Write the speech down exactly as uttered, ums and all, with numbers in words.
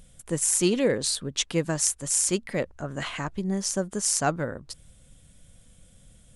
The cedars, which give us the secret of the happiness of the suburbs.